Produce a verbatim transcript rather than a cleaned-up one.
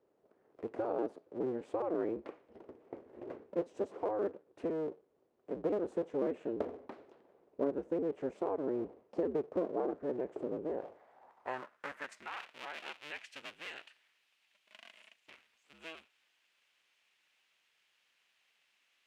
Because when you're soldering, it's just hard to, to be in a situation where the thing that you're soldering can be put right up here next to the vent. And if it's not right up next to the vent, the